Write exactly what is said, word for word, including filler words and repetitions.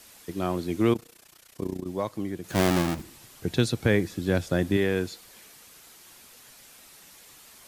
technology group. We, we welcome you to come and participate, suggest ideas.